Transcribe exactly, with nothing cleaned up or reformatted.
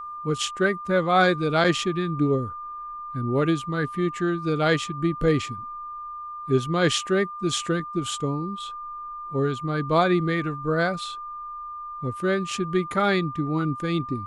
What strength have I that I should endure? And what is my future that I should be patient? Is my strength the strength of stones? Or is my body made of brass? A friend should be kind to one fainting,